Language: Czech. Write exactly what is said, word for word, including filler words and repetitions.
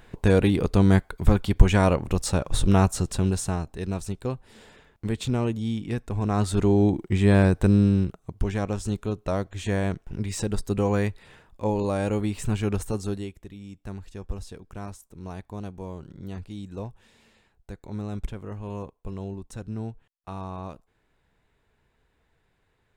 teorií o tom, jak velký požár v roce osmnáct set sedmdesát jedna vznikl. Většina lidí je toho názoru, že ten požár vznikl tak, že když se do stodoly O'Learyových snažil dostat zloděj, který tam chtěl prostě ukrást mléko nebo nějaké jídlo, tak omylem převrhl plnou lucernu a